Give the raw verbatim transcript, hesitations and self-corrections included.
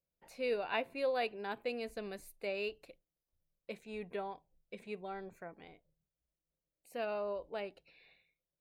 too. I feel like nothing is a mistake if you don't if you learn from it. So, like,